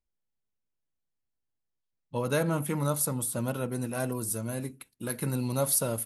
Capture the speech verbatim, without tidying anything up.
هو دايما في منافسة مستمرة بين الأهلي والزمالك، لكن المنافسة